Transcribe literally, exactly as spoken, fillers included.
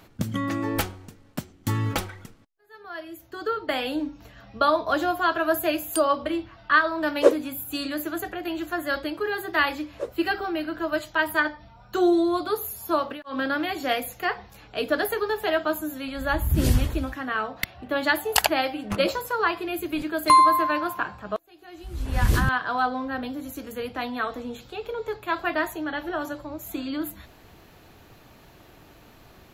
Meus amores, tudo bem? Bom, hoje eu vou falar pra vocês sobre alongamento de cílios. Se você pretende fazer ou tem curiosidade, fica comigo que eu vou te passar tudo sobre. Bom, meu nome é Jéssica e toda segunda-feira eu posto os vídeos assim aqui no canal. Então já se inscreve, deixa seu like nesse vídeo que eu sei que você vai gostar, tá bom? Eu sei que hoje em dia a, o alongamento de cílios ele tá em alta, gente. Quem é que não tem, quer acordar assim maravilhosa com os cílios?